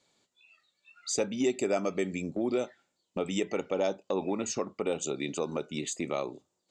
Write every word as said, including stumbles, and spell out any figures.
Sabia que dama benvinguda m'havia preparat alguna sorpresa dins el matí estival.